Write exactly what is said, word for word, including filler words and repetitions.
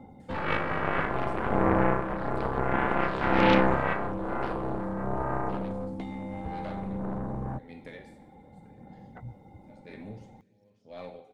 Mi interés de músicos o algo.